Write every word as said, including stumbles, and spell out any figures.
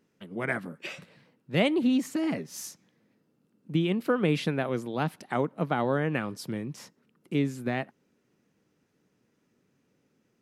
and whatever. Then he says, the information that was left out of our announcement is that